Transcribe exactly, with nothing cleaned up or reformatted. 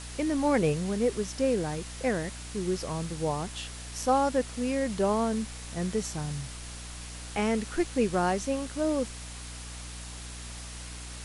In the morning, when it was daylight, Eric, who was on the watch, saw the clear dawn and the sun, and quickly rising, clothed